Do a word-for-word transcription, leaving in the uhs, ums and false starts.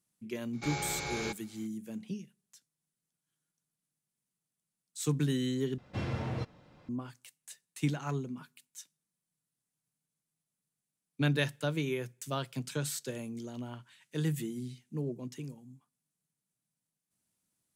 egen gudsövergivenhet, så blir makt till all makt. Men detta vet varken trösteänglarna eller vi någonting om.